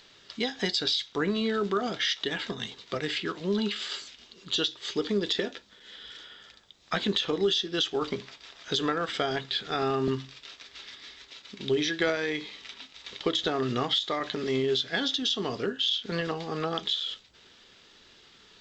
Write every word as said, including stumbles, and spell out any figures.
Yeah, it's a springier brush, definitely. But if you're only f just flipping the tip, I can totally see this working. As a matter of fact, um, Leisure Guy puts down enough stock in these, as do some others. And you know, I'm not